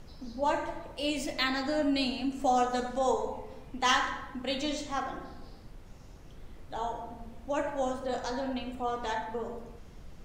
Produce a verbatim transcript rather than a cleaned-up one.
What is another name for the boat that bridges heaven? Now, what was the other name for that boat?